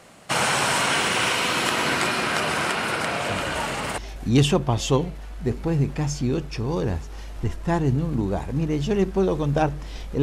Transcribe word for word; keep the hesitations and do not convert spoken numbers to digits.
Y eso pasó después de casi ocho horas de estar en un lugar. Mire, yo le puedo contar... El